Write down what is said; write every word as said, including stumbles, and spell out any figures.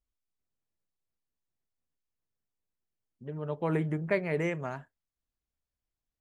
Nhưng mà nó có lính đứng canh ngày đêm mà.